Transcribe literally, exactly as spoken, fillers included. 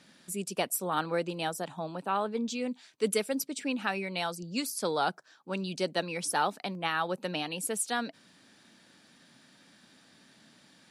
Easy to get salon-worthy nails at home with Olive and June. The difference between how your nails used to look when you did them yourself and now with the Mani system